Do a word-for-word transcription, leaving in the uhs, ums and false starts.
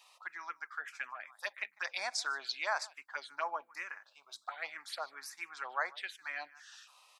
could you live the Christian life? That could, the answer is yes, because Noah did it. He was by himself. He was, he was a righteous man.